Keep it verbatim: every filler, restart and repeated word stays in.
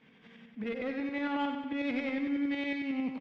بإذن ربهم من